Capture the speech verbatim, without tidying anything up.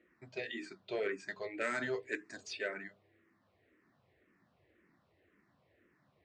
i settori secondario e terziario.